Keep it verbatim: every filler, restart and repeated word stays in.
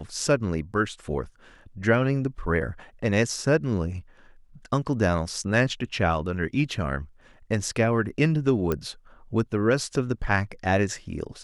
suddenly burst forth, drowning the prayer, and as suddenly Uncle Dan'l snatched a child under each arm and scoured into the woods with the rest of the pack at his heels.